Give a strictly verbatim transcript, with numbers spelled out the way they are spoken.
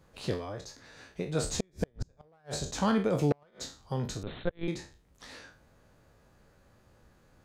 light. It does two things. It allows a tiny bit of light onto the feed,